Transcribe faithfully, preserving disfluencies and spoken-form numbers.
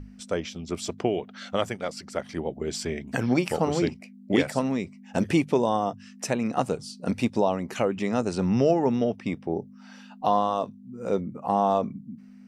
stations of support. And I think that's exactly what we're seeing. And week on week, week yes. on week. And people are telling others, and people are encouraging others. And more and more people are, uh, are